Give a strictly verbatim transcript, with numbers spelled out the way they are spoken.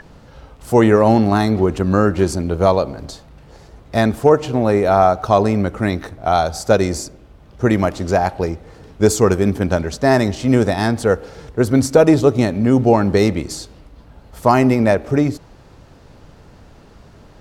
for your own language emerges in development. And fortunately, uh, Colleen McCrink uh, studies pretty much exactly this sort of infant understanding. She knew the answer. There's been studies looking at newborn babies, finding that pretty